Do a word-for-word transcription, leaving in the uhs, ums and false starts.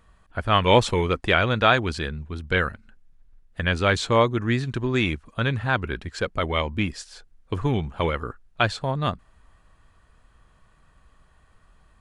I found also that the island I was in was barren, and as I saw good reason to believe, uninhabited except by wild beasts, of whom, however, I saw none.